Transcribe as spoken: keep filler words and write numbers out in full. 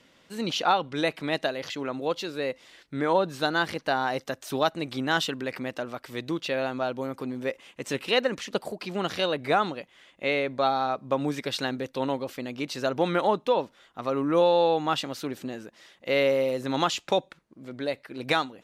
זה נשאר בלק מטל איכשהו, למרות שזה מאוד זנח את, ה, את הצורת נגינה של בלק מטל והכבדות שהיה להם באלבומים הקודמים, ואצל קרדל הם פשוט לקחו כיוון אחר לגמרי אה, במוזיקה שלהם בטורנוגרפי נגיד, שזה אלבום מאוד טוב, אבל הוא לא מה שהם עשו לפני זה. אה, זה ממש פופ ובלק לגמרי.